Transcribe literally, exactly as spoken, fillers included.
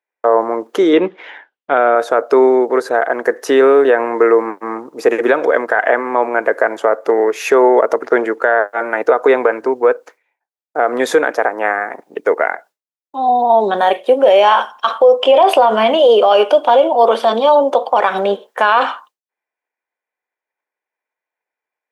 Atau mungkin, eee, suatu perusahaan kecil yang belum bisa dibilang U M K M mau mengadakan suatu show atau pertunjukan. Nah, itu aku yang bantu buat, eee, menyusun acaranya, gitu, Kak. Oh, menarik juga ya. Aku kira selama ini I O itu paling urusannya untuk orang nikah.